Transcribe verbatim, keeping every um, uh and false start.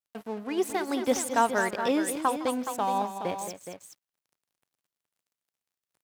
I've recently discovered is helping solve this